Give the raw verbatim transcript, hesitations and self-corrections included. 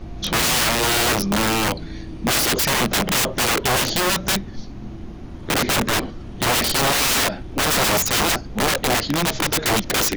no, no se exhiben tanto, pero imagínate, por ejemplo, imagina una arrastrada, no, imagina una fruta kamikaze